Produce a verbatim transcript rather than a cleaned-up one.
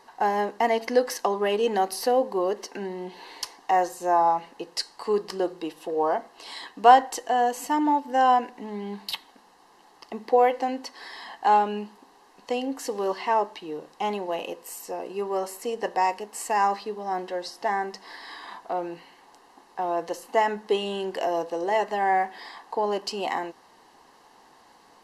uh, and it looks already not so good um, as uh, it could look before, but uh, some of the um, important um, things will help you. Anyway, it's uh, you will see the bag itself, you will understand um, uh, the stamping, uh, the leather quality, and